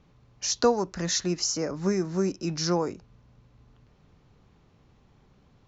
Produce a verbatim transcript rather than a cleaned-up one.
что вы пришли все вы вы и джой